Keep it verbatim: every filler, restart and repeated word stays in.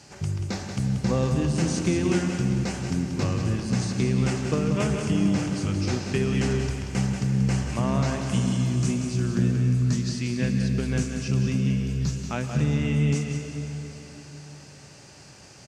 Love is a scalar, love is a scalar, but I feel such a failure. My feelings are increasing exponentially, I think.